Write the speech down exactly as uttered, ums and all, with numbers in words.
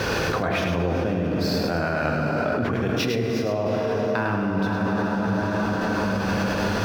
questionable things uh, with a jigsaw, and